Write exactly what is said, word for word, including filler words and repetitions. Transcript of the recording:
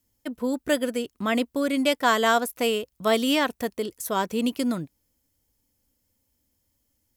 ഭൂപ്രകൃതി മണിപ്പൂരിന്റെ കാലാവസ്ഥയെ വലിയ അർത്ഥത്തിൽ സ്വാധീനിക്കുന്നുണ്ട്.